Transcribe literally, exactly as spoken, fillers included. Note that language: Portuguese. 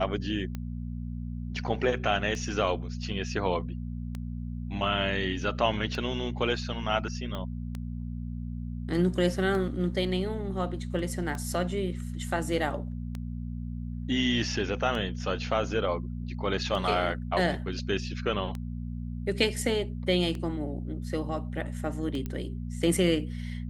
de, de completar, né, esses álbuns, tinha esse hobby. Mas atualmente eu não, não coleciono nada assim, não. Eu não coleciono, não tem nenhum hobby de colecionar, só de, de fazer algo. Isso, exatamente, só de fazer algo. De colecionar okay. alguma ah. coisa específica, não. E o que, que você tem aí como um seu hobby pra, favorito aí? Sem ser